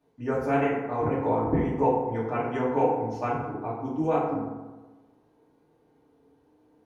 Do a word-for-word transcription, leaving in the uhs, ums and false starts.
Bihotzaren aurreko aurpegiko miokardioko infartu akutua du.